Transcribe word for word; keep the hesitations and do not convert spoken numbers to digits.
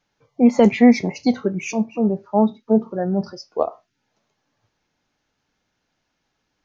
Il s'adjuge le titre de champion de France du contre-la-montre espoirs.